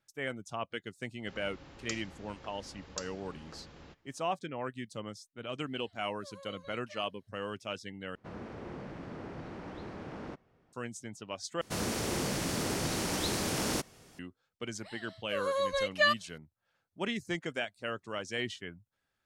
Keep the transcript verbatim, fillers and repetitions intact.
stay on the topic of thinking about Canadian foreign policy priorities. It's often argued, Thomas, that other middle powers have done a better job of prioritizing their, for instance, of Australia, but is a bigger player oh in its own God. region. What do you think of that characterization?